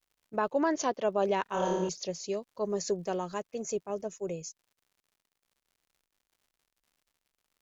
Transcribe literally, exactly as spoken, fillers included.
Va començar a treballar a l'administració com a subdelegat principal de Forest.